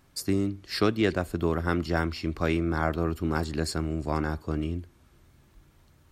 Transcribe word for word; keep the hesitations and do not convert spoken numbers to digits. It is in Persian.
شد یه دفعه دور هم جمع شیم پای این مردا رو تو مجلسمون وا نکنین؟